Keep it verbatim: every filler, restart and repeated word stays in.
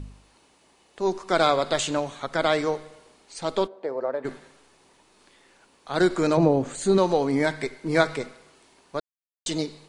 遠くから私の計らいを悟っておられる。歩くのも伏すのも見分け、見分け、私に